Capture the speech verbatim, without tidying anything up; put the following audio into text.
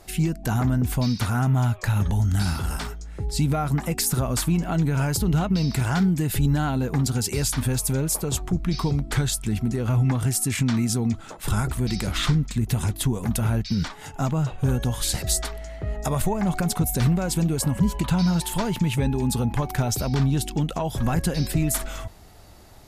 Vier Damen von Drama Carbonara. Sie waren extra aus Wien angereist und haben im Grande Finale unseres ersten Festivals das Publikum köstlich mit ihrer humoristischen Lesung fragwürdiger Schundliteratur unterhalten. Aber hör doch selbst. Aber vorher noch ganz kurz der Hinweis, wenn du es noch nicht getan hast, freue ich mich, wenn du unseren Podcast abonnierst und auch weiterempfiehlst.